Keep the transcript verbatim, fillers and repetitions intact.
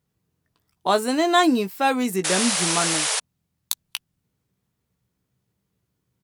ɔdze ne nan nyimfa ridzi dɛm dwuma no.